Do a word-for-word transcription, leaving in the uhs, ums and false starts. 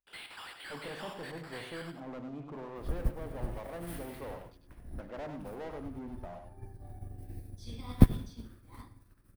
Aquesta s'exerceix a la microreserva del Barranc dels Horts, de gran valor ambiental.